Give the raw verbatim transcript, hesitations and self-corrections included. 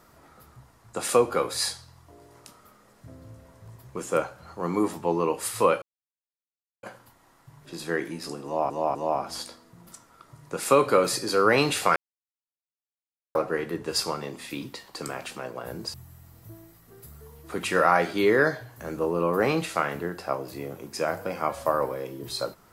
the Focos with a removable little foot, which is very easily lost. The Focos is a rangefinder. I calibrated this one in feet to match my lens. Put your eye here, and the little rangefinder tells you exactly how far away your subject is.